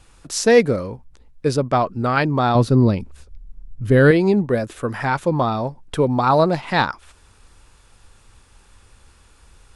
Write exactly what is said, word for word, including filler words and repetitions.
Sago is about nine miles in length, varying in breadth from half a mile to a mile and a half.